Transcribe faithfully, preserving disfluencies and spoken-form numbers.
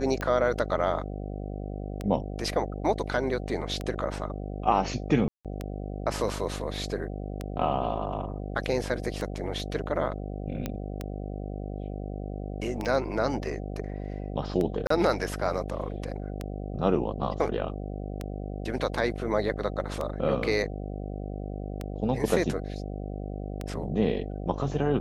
に変わられたから、まあ、でしかも元官僚っていうのを知ってるからさ。ああ、知ってるの？あ、そうそうそう、知ってる。ああ。派遣されてきたっていうのを知ってるから、うん、え、な、なんでって。まあそうだよ。何なんですか、あなたはみたいな。なるわな、そりゃ。自分とはタイプ真逆だからさ、余計、この子たち、そうねえ、任せられる